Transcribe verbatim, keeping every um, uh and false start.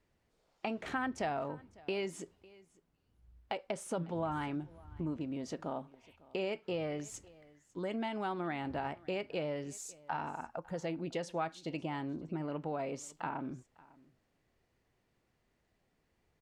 Encanto is a, a sublime movie musical. It is Lin-Manuel Miranda. It is, because uh, we just watched it again with my little boys. Um,